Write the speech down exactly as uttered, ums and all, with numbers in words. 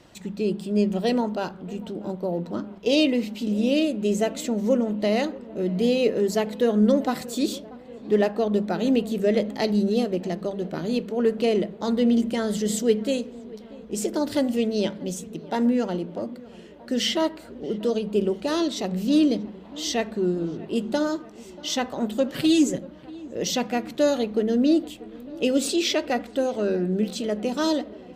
discuté qui n'est vraiment pas du tout encore au point, et le pilier des actions volontaires euh, des euh, acteurs non partis de l'accord de Paris, mais qui veulent être alignés avec l'accord de Paris, et pour lequel, en deux mille quinze, je souhaitais, et c'est en train de venir, mais ce n'était pas mûr à l'époque, que chaque autorité locale, chaque ville, chaque euh, État, chaque entreprise, euh, chaque acteur économique, et aussi chaque acteur euh, multilatéral,